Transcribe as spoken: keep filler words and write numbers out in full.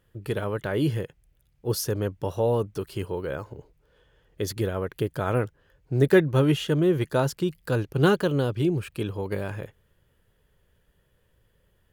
गिरावट आई है, उससे मैं बहुत दुखी हो गया हूँ। इस गिरावट के कारण निकट भविष्य में विकास की कल्पना करना भी मुश्किल हो गया है।